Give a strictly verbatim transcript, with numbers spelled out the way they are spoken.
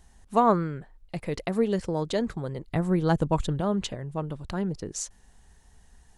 Von, echoed every little old gentleman in every leather-bottomed armchair in Von, what time it is.